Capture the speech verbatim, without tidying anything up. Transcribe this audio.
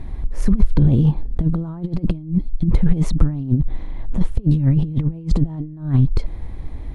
Swiftly there glided again into his brain the figure he had raised that night.